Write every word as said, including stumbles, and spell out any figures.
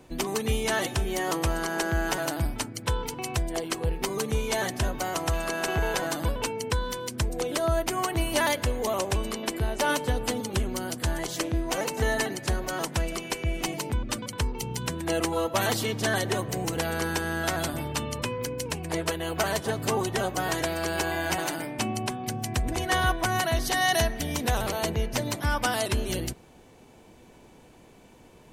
Duniya iyawa, rayuwar duniya tabawa. Wayo duniya duwawun ka za ta kunyi makashi wata ranta makwai. Na ruwa ba shi ta da kura, ai bana ba ta kau da bara. Ni na fara sharafi na da tun a bariyar